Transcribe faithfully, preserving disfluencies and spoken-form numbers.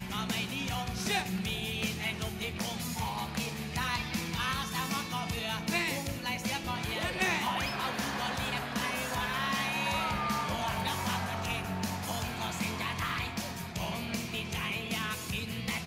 ก็ไม่นิยมมีแต่นมที่ผมพอกินได้ปลาแซลมอนก็เบื่อกุ้งลายเสือก็เอียนหอยเอาดูก็เลี้ยงไม่ไหวหมดแล้วความเก่งผมก็เส้นจะตายผมติดใจอยากกินแต่